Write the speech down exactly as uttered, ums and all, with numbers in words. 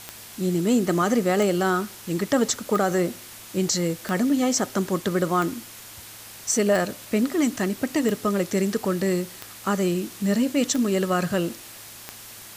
இனிமே இந்த மாதிரி வேலையெல்லாம் என்கிட்ட வச்சுக்க கூடாது என்று கடுமையாய் சத்தம் போட்டு விடுவான். சிலர் பெண்களின் தனிப்பட்ட விருப்பங்களை தெரிந்து கொண்டு அதை நிறைவேற்ற முயல்வார்கள்.